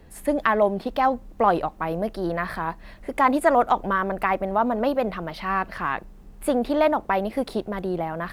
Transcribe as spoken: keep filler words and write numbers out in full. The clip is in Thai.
ซึ่งอารมณ์ที่แก้วปล่อยออกไปเมื่อกี้นะคะคือการที่จะลดออกมามันกลายเป็นว่ามันไม่เป็นธรรมชาติค่ะสิ่งที่เล่นออกไปนี่คือคิดมาดีแล้วนะคะ